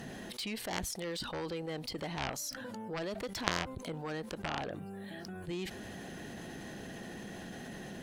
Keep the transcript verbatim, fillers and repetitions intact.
two fasteners holding them to the house, one at the top and one at the bottom. Leave